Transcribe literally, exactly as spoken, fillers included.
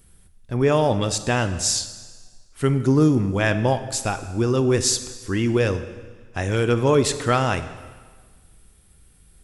and we all must dance. From gloom where mocks that will-o'-wisp free will, I heard a voice cry,